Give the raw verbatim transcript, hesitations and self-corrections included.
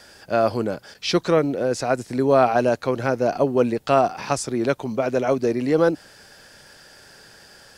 هنا. شكرا سعادة اللواء على كون هذا أول لقاء حصري لكم بعد العودة إلى اليمن.